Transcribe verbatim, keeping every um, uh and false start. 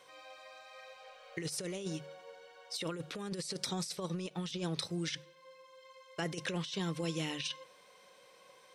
Le soleil, sur le point de se transformer en géante rouge, va déclencher un voyage.